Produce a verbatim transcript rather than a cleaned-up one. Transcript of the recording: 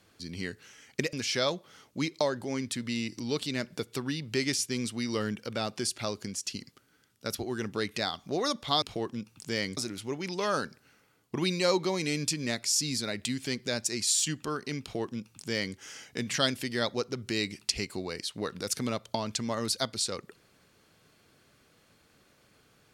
in here. And in the show, we are going to be looking at the three biggest things we learned about this Pelicans team. That's what we're going to break down. What were the important things? Positives? What did we learn? What do we know going into next season? I do think that's a super important thing, and try and figure out what the big takeaways were. That's coming up on tomorrow's episode.